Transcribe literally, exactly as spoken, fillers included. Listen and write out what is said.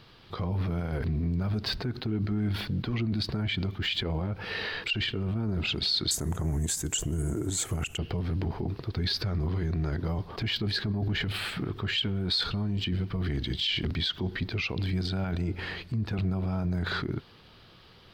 nawet te, które były w dużym dystansie do Kościoła, prześladowane przez system komunistyczny, zwłaszcza po wybuchu tutaj stanu wojennego. Te środowiska mogły się w Kościele schronić i wypowiedzieć. Biskupi też odwiedzali internowanych.